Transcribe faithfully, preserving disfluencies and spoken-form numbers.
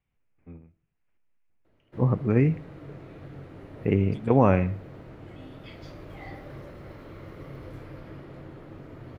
Ừ. Cũng hợp lý. Thì đúng rồi.